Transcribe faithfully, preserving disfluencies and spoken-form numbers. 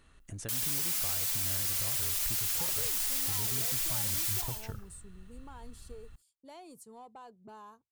In seventeen eighty-five, he married a daughter of Peter Cartwright, a lady of refinement and culture. lẹ́yìn tí wọ́n bá gba